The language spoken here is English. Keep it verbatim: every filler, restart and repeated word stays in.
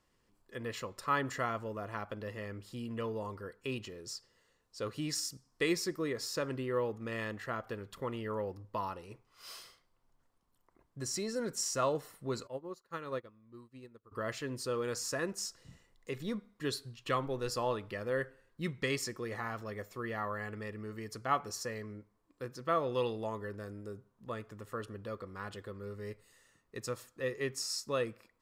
initial time travel that happened to him, he no longer ages. So he's basically a seventy-year-old man trapped in a twenty-year-old body. The season itself was almost kind of like a movie in the progression. So in a sense, if you just jumble this all together, you basically have like a three-hour animated movie. It's about the same. It's about a little longer than the length of the first Madoka Magica movie. It's a. It's like